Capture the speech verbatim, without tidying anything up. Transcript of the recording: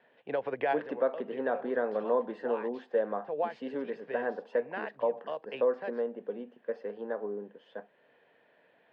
Multipakkide hinnapiirang on Noobi sõnul uus teema, mis sisuliselt tähendab sekkumist kaupluste sortimendi poliitikasse ja hinnakujundusse.